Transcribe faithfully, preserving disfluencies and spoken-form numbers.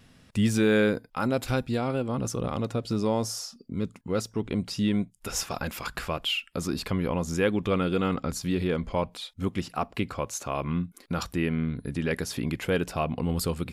Diese anderthalb Jahre waren das oder anderthalb Saisons mit Westbrook im Team, das war einfach Quatsch. Also ich kann mich auch noch sehr gut dran erinnern, als wir hier im Pod wirklich abgekotzt haben, nachdem die Lakers für ihn getradet haben. Und man muss ja auch wirklich